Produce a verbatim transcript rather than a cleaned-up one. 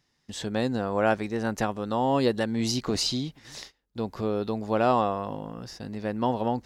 une semaine, euh, voilà, avec des intervenants. Il y a de la musique aussi. Donc, euh, donc voilà, euh, c'est un événement vraiment